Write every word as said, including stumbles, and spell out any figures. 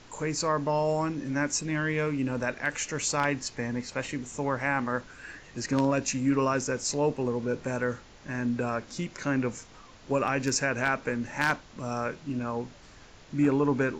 Quasar Ball in, in that scenario, you know, that extra side spin, especially with Thor Hammer, is going to let you utilize that slope a little bit better and uh, keep kind of what I just had happen, hap, uh, you know, be a little bit